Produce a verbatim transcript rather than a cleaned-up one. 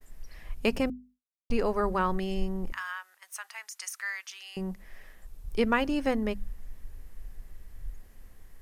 It can be overwhelming um, and sometimes discouraging. It might even make